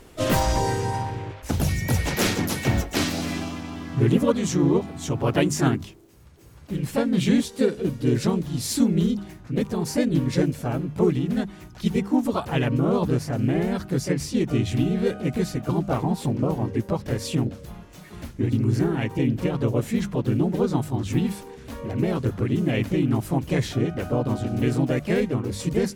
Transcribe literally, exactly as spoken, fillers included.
Le livre du jour sur Bretagne cinq. Une femme juste de Jean-Guy Soumy met en scène une jeune femme, Pauline, qui découvre à la mort de sa mère que celle-ci était juive et que ses grands-parents sont morts en déportation. Le Limousin a été une terre de refuge pour de nombreux enfants juifs. La mère de Pauline a été une enfant cachée, d'abord dans une maison d'accueil dans le sud-est